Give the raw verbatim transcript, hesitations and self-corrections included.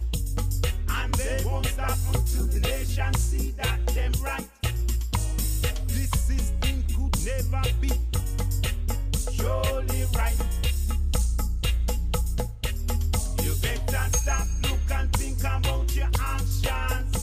And they won't stop until the nation see that them right. This system could never be surely right. You better stop, look and think about your actions.